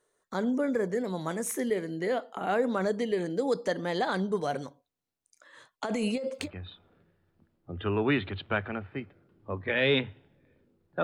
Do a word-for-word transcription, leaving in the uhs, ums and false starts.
அன்புன்றது நம்ம மனசுலேருந்து ஆழ் மனதிலிருந்து ஒருத்தர் மேலே அன்பு வரணும். அது இயற்கை. Until Louise gets back on her feet. Okay.